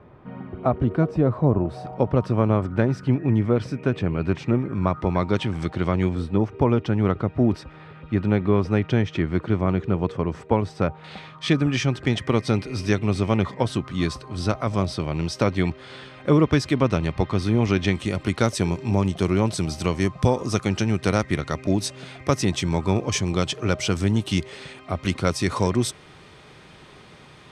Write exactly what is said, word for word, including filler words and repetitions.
Aplikacja Horus, opracowana w Gdańskim Uniwersytecie Medycznym, ma pomagać w wykrywaniu wznów po leczeniu raka płuc, jednego z najczęściej wykrywanych nowotworów w Polsce. siedemdziesiąt pięć procent zdiagnozowanych osób jest w zaawansowanym stadium. Europejskie badania pokazują, że dzięki aplikacjom monitorującym zdrowie po zakończeniu terapii raka płuc pacjenci mogą osiągać lepsze wyniki. Aplikację Horus